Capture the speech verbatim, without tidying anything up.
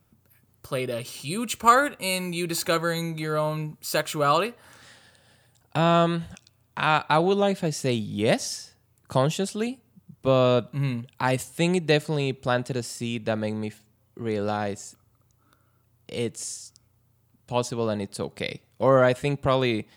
played a huge part in you discovering your own sexuality? Um, I, I would like if I say yes, consciously, but mm-hmm. I think it definitely planted a seed that made me f- realize it's possible and it's okay. Or I think probably